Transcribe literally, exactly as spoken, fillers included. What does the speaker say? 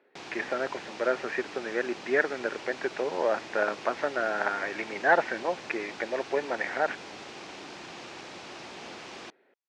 que están acostumbrados a cierto nivel y pierden de repente todo, hasta pasan a eliminarse, ¿no? Que, que no lo pueden manejar.